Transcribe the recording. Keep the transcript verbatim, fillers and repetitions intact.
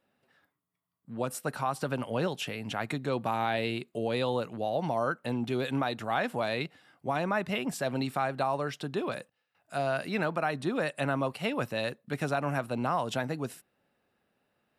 what's the cost of an oil change? I could go buy oil at Walmart and do it in my driveway. Why am I paying seventy-five dollars to do it? Uh, you know, but I do it and I'm okay with it because I don't have the knowledge. And I think with